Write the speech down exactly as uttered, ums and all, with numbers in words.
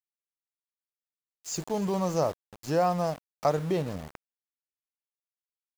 Секунду назад Диана Арбенина.